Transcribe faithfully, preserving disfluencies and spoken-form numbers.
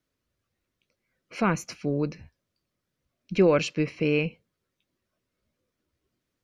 Fast food. Gyors büfé.